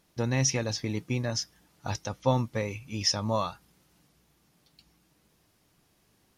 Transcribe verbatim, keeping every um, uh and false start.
Indonesia, las Filipinas hasta Pohnpei y Samoa.